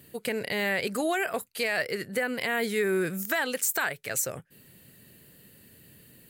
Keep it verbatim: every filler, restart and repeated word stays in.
boken eh, igår och eh, den är ju väldigt stark alltså.